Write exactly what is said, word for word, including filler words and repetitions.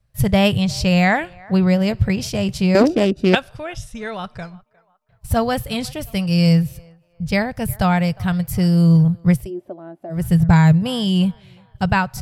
today and share. We really appreciate you. Appreciate you. Of course, you're welcome. So what's interesting is Jerica started coming to receive salon services by me about